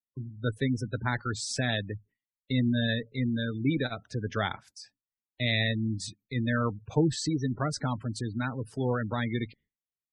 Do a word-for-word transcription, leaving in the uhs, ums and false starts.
the things that the Packers said in the in the lead up to the draft. And in their postseason press conferences, Matt LaFleur and Brian Gutekunst